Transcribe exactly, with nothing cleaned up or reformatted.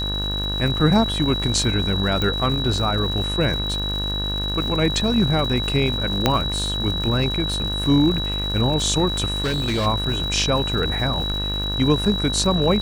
and perhaps you would consider them rather undesirable friends. But when I tell you how they came at once with blankets and food and all sorts of friendly offers of shelter and help, you will think that some white